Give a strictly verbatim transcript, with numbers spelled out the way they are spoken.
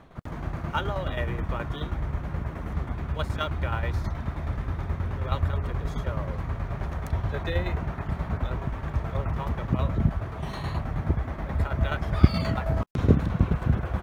Hello everybody, what's up guys, welcome to the show. Today I'm going to talk about the Kardashians.